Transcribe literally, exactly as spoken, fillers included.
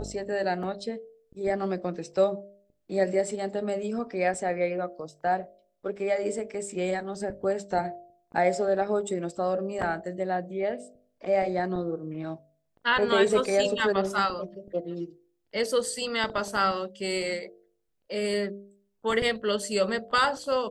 siete de la noche y ella no me contestó. Y al día siguiente me dijo que ya se había ido a acostar, porque ella dice que si ella no se acuesta a eso de las ocho y no está dormida antes de las diez, ella ya no durmió. Ah, porque no, dice eso que sí me ha pasado. Eso sí me ha pasado, que, eh, por ejemplo, si yo me paso,